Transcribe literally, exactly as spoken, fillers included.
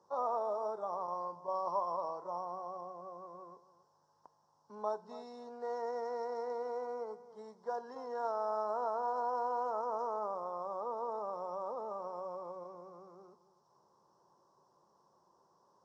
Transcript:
मदीने की गलियां